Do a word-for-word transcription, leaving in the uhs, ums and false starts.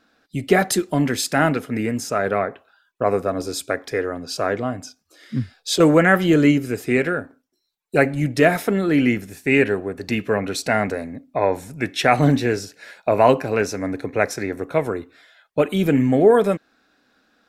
You get to understand it from the inside out rather than as a spectator on the sidelines. Mm. So whenever you leave the theater, like you definitely leave the theater with a deeper understanding of the challenges of alcoholism and the complexity of recovery. But even more than